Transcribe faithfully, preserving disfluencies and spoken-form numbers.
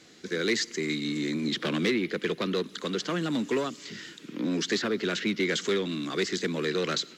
del Este y en Hispanoamérica, pero cuando, cuando estaba en la Moncloa, usted sabe que las críticas fueron a veces demoledoras.